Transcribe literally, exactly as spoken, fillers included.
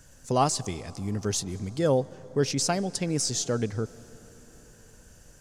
philosophy at the University of McGill, where she simultaneously started her